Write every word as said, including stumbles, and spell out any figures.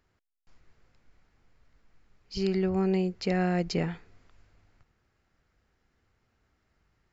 зеленый дядя